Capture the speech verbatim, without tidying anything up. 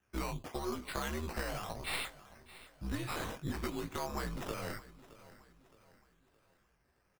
The Blue Training House. This is Billy Joe Wednesday.